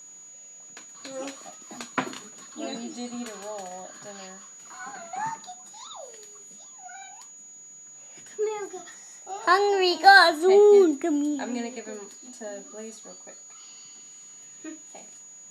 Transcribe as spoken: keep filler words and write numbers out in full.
Well, you did eat a roll at dinner. Come here, guys. Hungry, got food. Come here. I'm gonna give him to Blaze real quick. Okay.